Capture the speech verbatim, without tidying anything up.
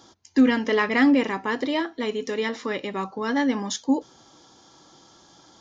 Durante la Gran Guerra Patria, la editorial fue evacuada de Moscú.